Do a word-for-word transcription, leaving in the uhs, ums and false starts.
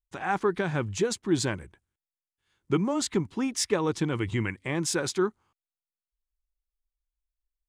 South Africa have just presented the most complete skeleton of a human ancestor